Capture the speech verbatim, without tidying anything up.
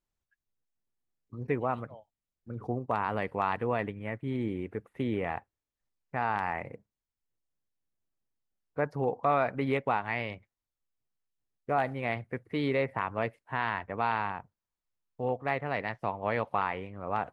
รู้สึกว่ามันมันคุ้มกว่าอร่อยกว่าด้วยอะไรเงี้ยพี่เป๊ปซี่อ่ะใช่ก็ถูกก็ได้เยอะกว่าไงก็อันนี้ไงเป๊ปซี่ได้สามร้อยสิบห้าแต่ว่าโค้กได้เท่าไหร่นะสองร้อยกว่าเองแบบว่า